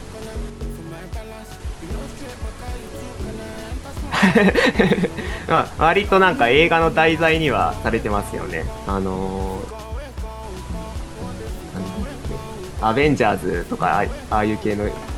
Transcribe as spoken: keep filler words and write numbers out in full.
まあ、割となんか映画の題材にはされてますよね。あのー、アベンジャーズとかああいう系の